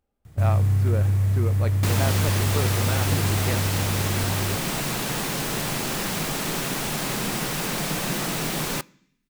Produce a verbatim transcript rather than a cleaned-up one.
uh, to a to a, like to have such a critical mass that we can't.